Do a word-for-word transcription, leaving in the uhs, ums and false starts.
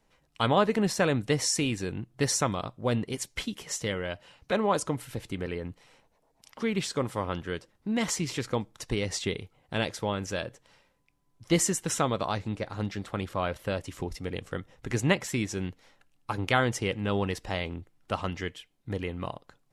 I'm either going to sell him this season, this summer, when it's peak hysteria. Ben White's gone for fifty million. Grealish has gone for one hundred. Messi's just gone to P S G and X, Y and Z. This is the summer that I can get one twenty-five, thirty, forty million for him. Because next season, I can guarantee it, no one is paying the one hundred million mark.